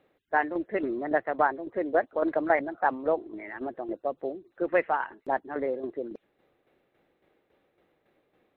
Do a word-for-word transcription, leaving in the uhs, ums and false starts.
การลงทุนเงินรัฐบาลลงทุนเบิดผลกำไรมันต่ำลงนี่นะมันต้องปรับปรุงคือไฟฟ้ารัฐเฮาเลยลงทุน